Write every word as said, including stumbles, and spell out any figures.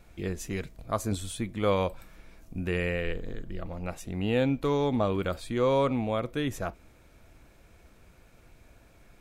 y es decir, hacen su ciclo de, digamos, nacimiento, maduración, muerte y se